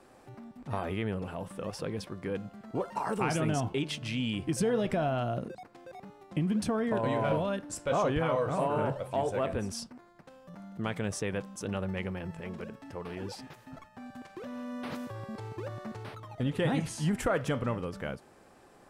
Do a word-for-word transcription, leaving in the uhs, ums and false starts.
Ah, oh, he gave me a little health though, so I guess we're good. What are those I don't things? Know. H G. Is there like a inventory or oh, you have what? Special oh, yeah. powers oh, for a few alt seconds. Weapons. I'm not gonna say that's another Mega Man thing, but it totally is. And you can't. Nice. You, you've tried jumping over those guys.